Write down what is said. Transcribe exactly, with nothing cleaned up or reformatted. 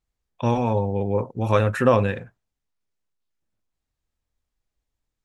哦，我我我好像知道那个。